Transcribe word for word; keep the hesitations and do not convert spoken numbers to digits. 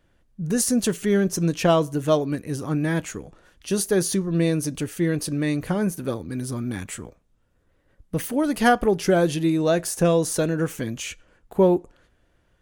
This interference in the child's development is unnatural, just as Superman's interference in mankind's development is unnatural. Before the Capitol tragedy, Lex tells Senator Finch, quote,